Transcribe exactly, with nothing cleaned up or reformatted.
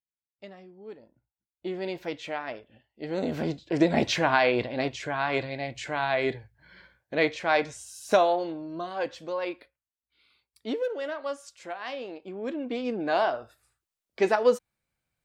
And I wouldn't. Even if I tried. Even if I... Then I tried, and I tried, and I tried. And I tried so much, but like... Even when I was trying, it wouldn't be enough. Because I was